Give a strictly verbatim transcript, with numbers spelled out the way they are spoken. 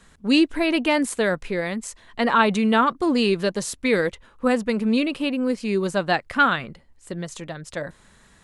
We prayed against their appearance, and I do not believe that the spirit who has been communicating with you was of that kind," said Mister Dempster.